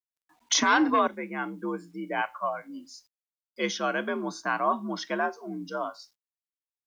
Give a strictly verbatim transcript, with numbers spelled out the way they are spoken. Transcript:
چند بار بگم دزدی در کار نیست؟ اشاره به مستراح مشکل از اونجاست.